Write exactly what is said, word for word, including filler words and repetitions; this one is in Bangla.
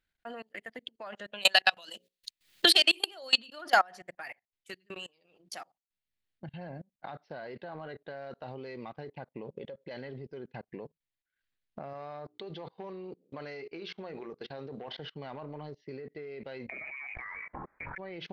মানে এটাতো একটি পর্যটন এলাকা বলে। তো সেদিক থেকে ঐদিকেও যাওয়া যেতে পারে। যদি তুমি উম যাও। হ্যাঁ, আচ্ছা এটা আমার একটা তাহলে মাথায় থাকলো। এটা প্ল্যানের ভিতরে থাকলো। আ তো যখন মানে এই সময়গুলোতে সাধারণত বর্ষার সময় আমার মনে হয় সিলেটে বা এই সময় এই